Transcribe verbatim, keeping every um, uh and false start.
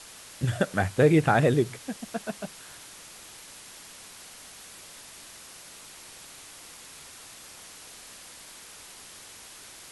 محتاج يتعالج.